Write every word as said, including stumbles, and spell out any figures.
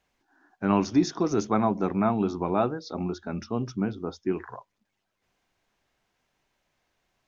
En els discos es van alternant les balades amb les cançons més d'estil rock.